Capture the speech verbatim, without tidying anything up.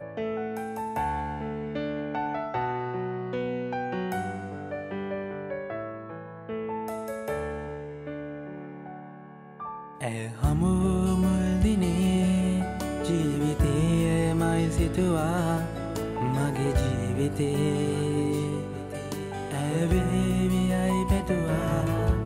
ඇය හමු මුල් දිනේ ජීවිතයමයි සිතුවා මගේ ජීවිතේ ඇය වේවියයි පැතුවා